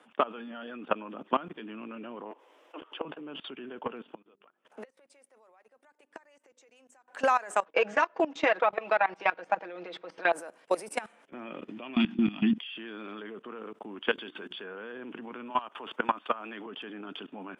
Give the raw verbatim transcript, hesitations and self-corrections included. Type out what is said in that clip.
stradania Ianțanul Atlantic, din Uniunea Europeană, făceau demersurile corespunzătoare. Despre ce este vorba? Adică, practic, care este cerința clară sau exact cum cer că avem garanția că Statele Unite își păstrează poziția? Doamna, aici, în legătură cu ceea ce se cere, în primul rând nu a fost pe masa negocierii în acest moment.